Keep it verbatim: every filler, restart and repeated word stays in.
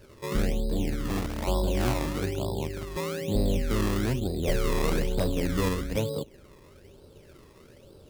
Не, это не нужно, я кстати, делаю просто